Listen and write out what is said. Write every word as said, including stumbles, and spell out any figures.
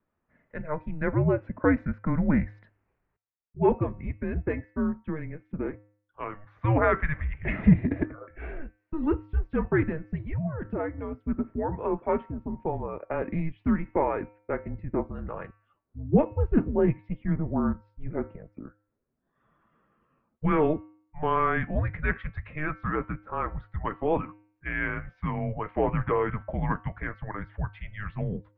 and how he never lets a crisis go to waste. Welcome, Ethan. Thanks for joining us today. I'm so happy to be here. So let's just jump right in. So you were diagnosed with a form of Hodgkin's lymphoma at age thirty-five back in two thousand nine. What was it like to hear the words, "you have cancer"? Well, my only connection to cancer at the time was through my father. And so my father died of colorectal cancer when I was fourteen years old.